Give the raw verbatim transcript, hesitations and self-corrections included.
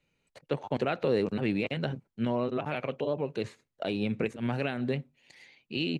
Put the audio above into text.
estos contratos de unas viviendas. No las agarro todas porque hay empresas más grandes y